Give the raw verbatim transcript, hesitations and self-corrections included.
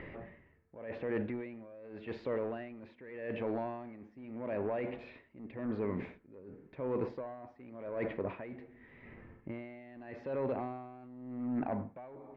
what I started doing was just sort of laying the straight edge along and seeing what I liked in terms of the toe of the saw, seeing what I liked for the height. And I settled on about